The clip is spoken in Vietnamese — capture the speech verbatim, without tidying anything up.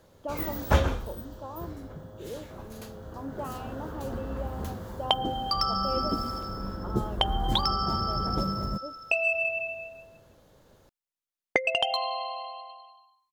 Trong công ty cũng có kiểu con trai nó hay đi uh, chơi cà phê với ờ đó xong rồi mới